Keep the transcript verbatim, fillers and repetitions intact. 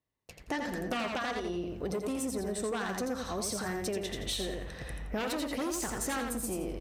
但可能到巴黎，我就第一次觉得说哇，真的好喜欢这个城市，然后就是可以想象自己